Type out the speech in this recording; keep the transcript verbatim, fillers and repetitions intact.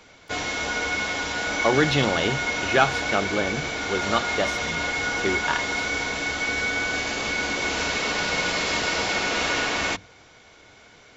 Originally, Jacques Gamblin was not destined to act.